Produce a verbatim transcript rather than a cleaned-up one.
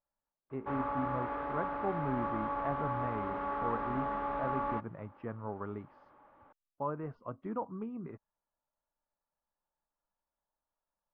It is the most dreadful movie ever made, or at least ever given a general release. By this, I do not mean this